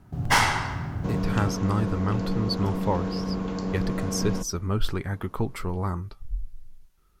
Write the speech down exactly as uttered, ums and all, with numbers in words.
It has neither mountains nor forests, yet it consists of mostly agricultural land.